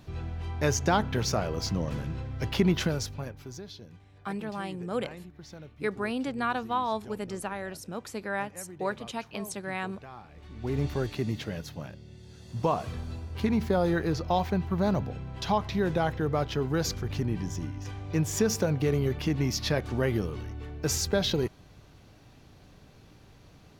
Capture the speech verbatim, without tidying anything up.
As Doctor Silas Norman, a kidney transplant physician, underlying motive. Your brain did not evolve with a desire to smoke cigarettes or to check Instagram, waiting for a kidney transplant. But kidney failure is often preventable. Talk to your doctor about your risk for kidney disease. Insist on getting your kidneys checked regularly, especially